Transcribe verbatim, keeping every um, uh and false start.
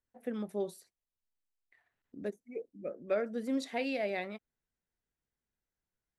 في المفاصل. بس ب برضه دي مش حقيقة يعني.